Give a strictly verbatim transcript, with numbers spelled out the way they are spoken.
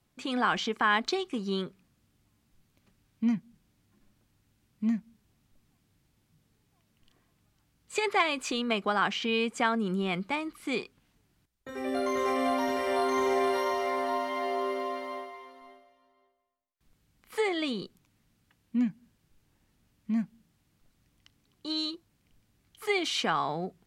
听老师发这个音。嗯，嗯。现在请美国老师教你念单字。自立。嗯，嗯。一，自首。